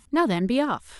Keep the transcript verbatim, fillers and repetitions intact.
Now then, be off.